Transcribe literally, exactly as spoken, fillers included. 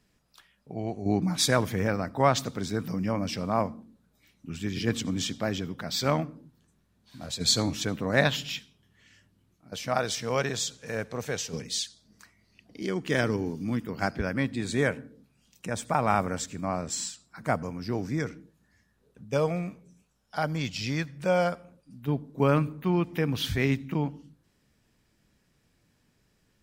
O, o Marcelo Ferreira da Costa, presidente da União Nacional dos Dirigentes Municipais de Educação, na seção Centro-Oeste, as senhoras e senhores eh, professores. E eu quero, muito rapidamente, dizer que as palavras que nós acabamos de ouvir dão a medida do quanto temos feito